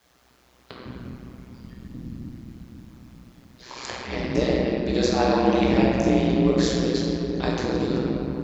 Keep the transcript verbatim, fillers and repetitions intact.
And then, because I already have the workspace, I told you